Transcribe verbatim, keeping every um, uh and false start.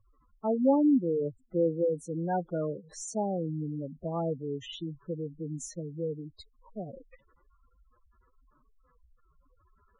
I wonder if there was another saying in the Bible she could have been so ready to quote.